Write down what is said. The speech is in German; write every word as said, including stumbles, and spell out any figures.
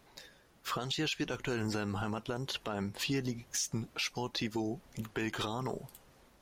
Francia spielt aktuell in seinem Heimatland beim viertligisten Sportivo Belgrano.